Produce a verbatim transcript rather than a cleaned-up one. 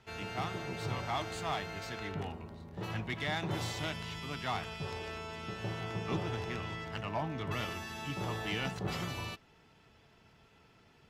He found himself outside the city walls and began his search for the giant. Over the hill and along the road, he felt the earth tremble.